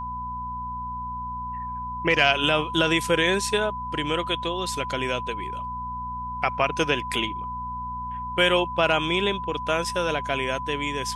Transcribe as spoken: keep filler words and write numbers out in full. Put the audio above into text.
Mira, la, la diferencia, primero que todo, es la calidad de vida, aparte del clima. Pero para mí la importancia de la calidad de vida es